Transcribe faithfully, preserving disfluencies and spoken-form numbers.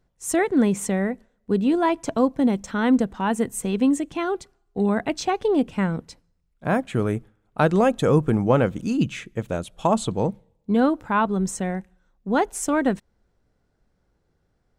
Certainly, sir. Would you like to open a time deposit savings account or a checking account? Actually, I'd like to open one of each, if that's possible. No problem, sir. What sort of